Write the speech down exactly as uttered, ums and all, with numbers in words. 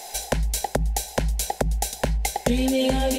Dreaming of